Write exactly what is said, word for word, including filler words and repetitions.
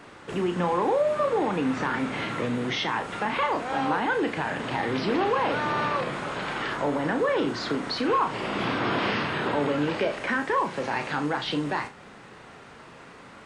You ignore all the warning signs, then you shout for help when my undercurrent carries you away. Or when a wave sweeps you off. Or when you get cut off as I come rushing back.